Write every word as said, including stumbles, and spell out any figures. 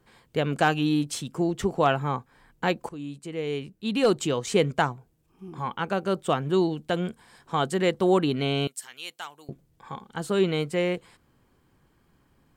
踮家己市区出发吼，爱开即个一六九线道，吼、嗯，啊，甲个转入登吼即个多林的产业道路，吼啊，所以呢，这